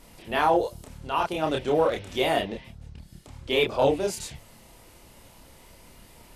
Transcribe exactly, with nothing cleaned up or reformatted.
Now knocking on the door again, Gabe Hovest.